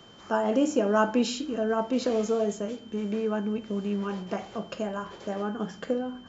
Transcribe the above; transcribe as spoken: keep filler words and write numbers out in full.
but at least your rubbish your rubbish also is like maybe one week only one bag okay lah that one okay lah